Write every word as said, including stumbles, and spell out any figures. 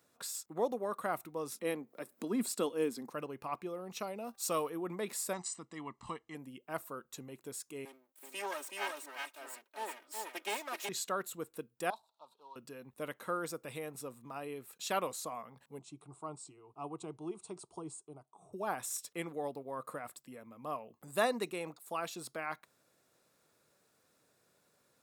World of Warcraft was, and I believe still is, incredibly popular in China, so it would make sense that they would put in the effort to make this game feel as, feel as accurate as it is. The game actually starts with the death of Illidan that occurs at the hands of Maiev Shadowsong when she confronts you, uh, which I believe takes place in a quest in World of Warcraft, the M M O. Then the game flashes back